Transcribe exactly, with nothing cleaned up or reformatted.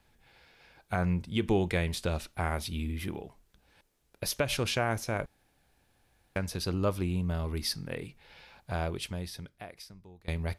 and your board game stuff as usual. A special shout out, sent us a lovely email recently, uh, which made some excellent board game recommendations.